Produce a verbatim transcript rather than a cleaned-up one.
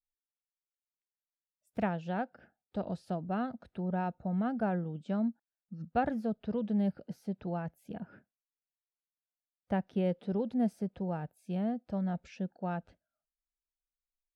Strażak to osoba, która pomaga ludziom w bardzo trudnych sytuacjach. Takie trudne sytuacje to na przykład